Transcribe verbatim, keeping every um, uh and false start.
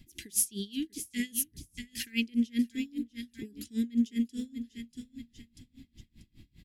perceived as kind and gentle, or calm and gentle,